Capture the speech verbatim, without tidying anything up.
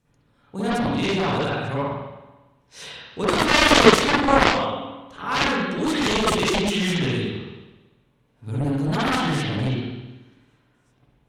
我想总结一下我的感受，我就发现这个参考网它是不是一个学习知识的地方？有人说那是什么意思？